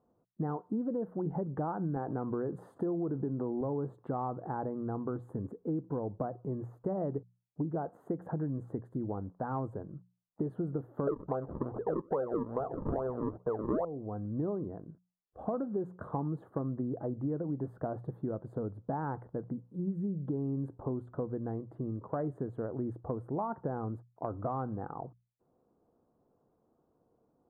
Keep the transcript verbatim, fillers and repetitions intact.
Now, even if we had gotten that number, it still would have been the lowest job adding number since April, but instead, we got six hundred sixty-one thousand. This was the first month since April we went below one million. Part of this comes from the idea that we discussed a few episodes back that the easy gains post-COVID nineteen crisis, or at least post-lockdowns, are gone now.